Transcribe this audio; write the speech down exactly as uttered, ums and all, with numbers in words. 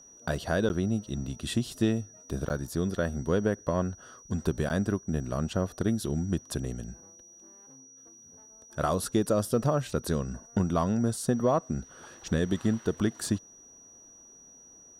euch heute ein wenig in die Geschichte der traditionsreichen Bollwerkbahn und der beeindruckenden Landschaft ringsum mitzunehmen. Raus geht's aus der Talstation und lang müsst ihr nicht warten. Schnell beginnt der Blick sich